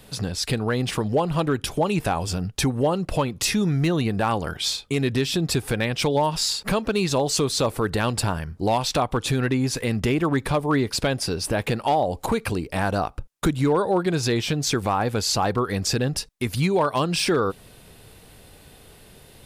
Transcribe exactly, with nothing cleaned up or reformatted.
business can range from one hundred twenty thousand dollars to one point two million dollars. In addition to financial loss, companies also suffer downtime, lost opportunities, and data recovery expenses that can all quickly add up. Could your organization survive a cyber incident? If you are unsure,